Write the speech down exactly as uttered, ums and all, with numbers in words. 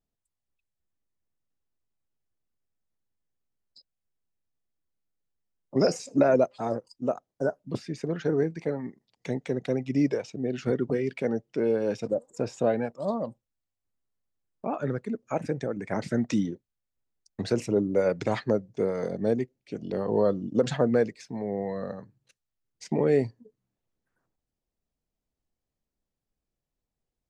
بس لا لا لا لا بصي، سمير وشهير وبهير دي كان كان كان كانت جديده. سمير وشهير وبهير كانت آه، سبع السبعينات. اه اه انا بتكلم. عارفه انت، اقول لك، عارفه انت المسلسل ال- بتاع احمد آه، مالك، اللي هو لا مش احمد مالك، اسمه آه، اسمه ايه؟